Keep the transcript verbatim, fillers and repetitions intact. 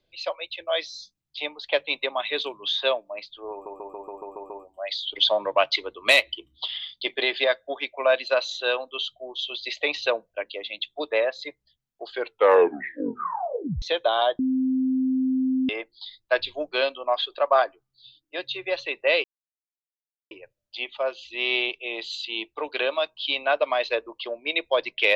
inicialmente nós tínhamos que atender uma resolução, uma, instru... uma instrução normativa do M E C, que prevê a curricularização dos cursos de extensão, para que a gente pudesse ofertar a sociedade e estar divulgando o nosso trabalho. Eu tive essa ideia de fazer esse programa, que nada mais é do que um mini podcast,